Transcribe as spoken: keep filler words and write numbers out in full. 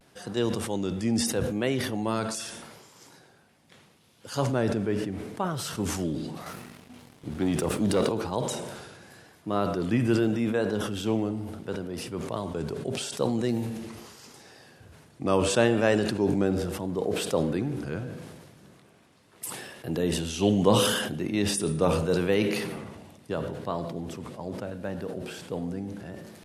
gedeelte van de dienst heb meegemaakt, gaf mij het een beetje een paasgevoel. Ik weet niet of u dat ook had, maar de liederen die werden gezongen, werden een beetje bepaald bij de opstanding. Nou zijn wij natuurlijk ook mensen van de opstanding. Hè? En deze zondag, de eerste dag der week, ja, bepaalt ons ook altijd bij de opstanding. Hè?